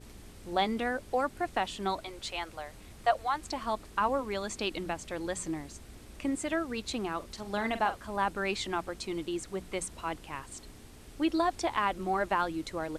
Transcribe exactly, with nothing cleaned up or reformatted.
lender, or professional in Chandler that wants to help our real estate investor listeners, consider reaching out to learn about collaboration opportunities with this podcast. We'd love to add more value to our listeners.